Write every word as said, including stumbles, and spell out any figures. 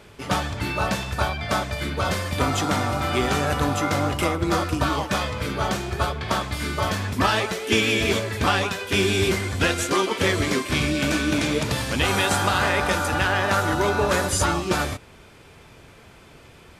Don't you wanna, yeah, don't you wanna karaoke? Mikey, Mikey, let's robo karaoke. My name is Mike and tonight I'm your robo M C.